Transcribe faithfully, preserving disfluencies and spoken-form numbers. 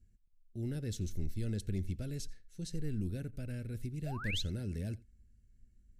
Una de sus funciones principales fue ser el lugar para recibir al personal de alto